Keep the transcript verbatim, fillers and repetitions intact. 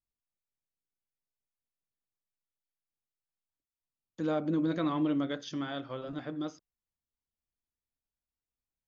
لا، بيني وبينك انا عمري ما جاتش معايا الحوار ده. انا احب مثلا